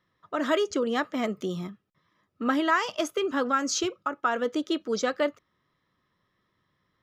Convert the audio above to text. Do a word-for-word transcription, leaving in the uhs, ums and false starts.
और हरी चूड़ियाँ पहनती हैं। महिलाएं इस दिन भगवान शिव और पार्वती की पूजा करती